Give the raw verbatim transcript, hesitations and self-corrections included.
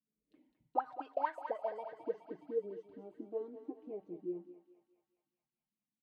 Auch die erste elektrisch betriebene Straßenbahn verkehrte hier.